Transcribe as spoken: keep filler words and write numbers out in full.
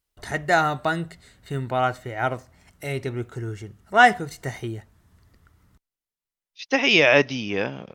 تحداها بانك في مباراة في عرض إيه دبليو Collision. رأيك بافتتاحية؟ افتتاحية عادية